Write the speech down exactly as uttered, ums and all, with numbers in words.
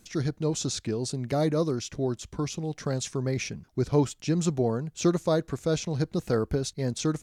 master hypnosis skills and guide others towards personal transformation. With host Jim Zaborin, certified professional hypnotherapist and certified